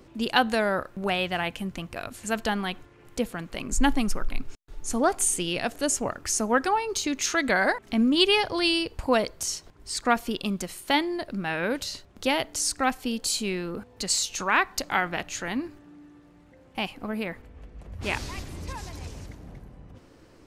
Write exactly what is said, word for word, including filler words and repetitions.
the other way that I can think of, because I've done like different things. Nothing's working. So let's see if this works. So we're going to trigger, immediately put Scruffy in defend mode, get Scruffy to distract our veteran. Hey, over here. Yeah.